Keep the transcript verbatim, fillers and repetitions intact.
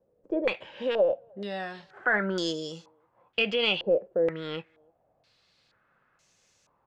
didn't hit yeah. for me. It didn't hit for me.